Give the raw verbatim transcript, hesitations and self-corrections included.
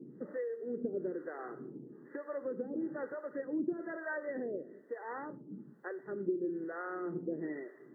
सबसे ऊंचा दर्जा, शुक्रगुजारी का सबसे ऊंचा दर्जा यह है कि आप अल्हम्दुलिल्लाह कहें।